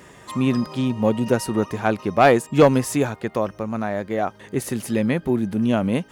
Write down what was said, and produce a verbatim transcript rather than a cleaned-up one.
कश्मीर की मौजूदा सूरत हाल के बायस यौम सियाह के तौर पर मनाया गया। इस सिलसिले में पूरी दुनिया में